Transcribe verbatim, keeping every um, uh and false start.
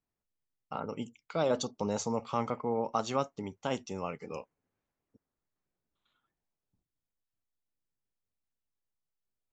あの、一回はちょっとね、その感覚を味わってみたいっていうのはあるけど、